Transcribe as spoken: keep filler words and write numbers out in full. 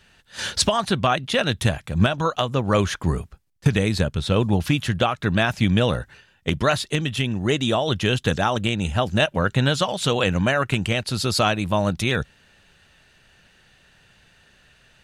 Sponsored by Genetec, a member of the Roche Group. Today's episode will feature Doctor Matthew Miller, a breast imaging radiologist at Allegheny Health Network and is also an American Cancer Society volunteer.